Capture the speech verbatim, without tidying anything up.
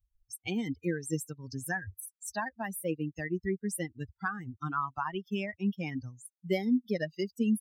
and irresistible desserts. Start by saving thirty-three percent with Prime on all body care and candles. Then get a fifteen